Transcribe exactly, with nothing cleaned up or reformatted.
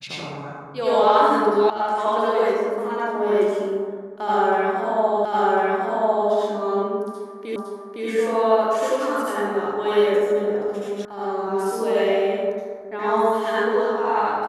少吗？有啊，很多啊，陶喆我也听，方大同我也听，呃，然后呃，然后什么，比如比如说说唱圈的，我也听的比较多，呃，马思唯，然后韩国的话。